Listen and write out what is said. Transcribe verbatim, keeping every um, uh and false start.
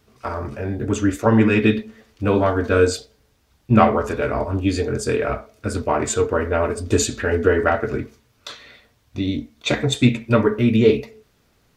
um, and it was reformulated. No longer does. Not worth it at all. I'm using it as a uh, as a body soap right now, and it's disappearing very rapidly. The Check and Speak number eighty-eight.